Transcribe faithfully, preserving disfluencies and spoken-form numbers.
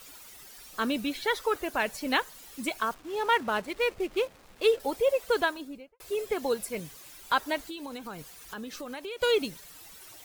আমি বিশ্বাস করতে পারছি না যে আপনি আমার বাজেটের থেকে এই অতিরিক্ত দামি হিরেটা কিনতে বলছেন। আপনার কি মনে হয় আমি সোনা দিয়ে তৈরি?